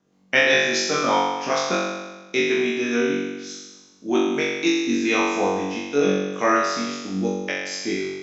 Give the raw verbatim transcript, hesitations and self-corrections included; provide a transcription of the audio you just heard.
and a system of trusted intermediaries would make it easier for digital currencies to work at scale.